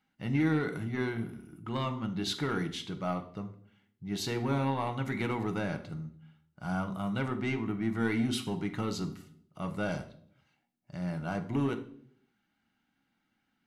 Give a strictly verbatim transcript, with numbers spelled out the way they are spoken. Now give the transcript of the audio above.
and you're you're glum and discouraged about them. You say, well, I'll never get over that, and I'll, I'll never be able to be very useful because of, of that. And I blew it